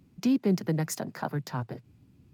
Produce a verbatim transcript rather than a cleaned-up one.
deep into the next uncovered topic.